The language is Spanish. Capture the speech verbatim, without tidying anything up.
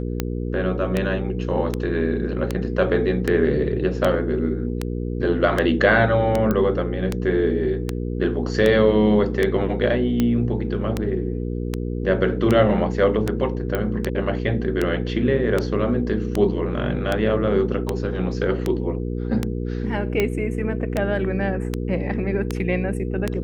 pero también hay mucho, este, la gente está pendiente de, ya sabes, del, del americano, luego también este, del boxeo, este, como que hay un poquito más de, de apertura como hacia otros deportes también, porque hay más gente, pero en Chile era solamente el fútbol, na- nadie habla de otra cosa que no sea fútbol. Ah, ok, sí, sí me ha tocado algunos eh, amigos chilenos y todo que